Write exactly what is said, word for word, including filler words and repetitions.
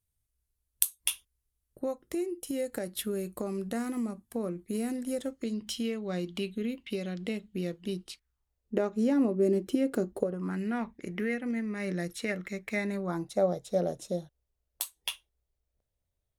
Gwok tin tye ka cwer i kom dano mapol pien lyeto piny tye wa i digri pyeradek wiye abic dok yamo bene tye ka kodo manok i diro me mail acel keken i wang cawa acel acel.